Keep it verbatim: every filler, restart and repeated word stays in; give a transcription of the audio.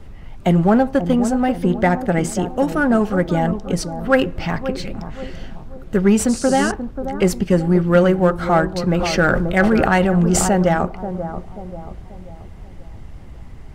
And one of the things in my feedback that I see over and over again is great packaging. The reason for that is because we really work hard to make sure every item we send out